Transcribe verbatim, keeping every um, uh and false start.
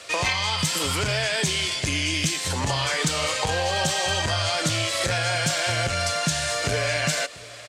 Ach, wenn ich meine Oma nicht hätte.